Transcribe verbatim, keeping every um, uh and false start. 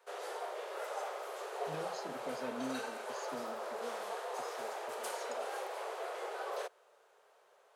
Mostly because I know that the soul of the world is self-evident.